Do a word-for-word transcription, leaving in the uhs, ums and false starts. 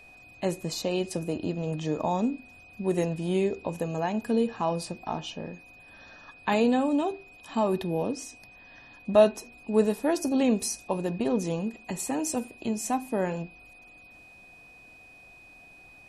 as the shades of the evening drew on, within view of the melancholy house of Usher. I know not how it was, but with the first glimpse of the building, a sense of insufferable